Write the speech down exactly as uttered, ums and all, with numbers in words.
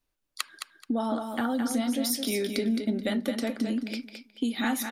While Alexander Skew didn't invent the technique, he has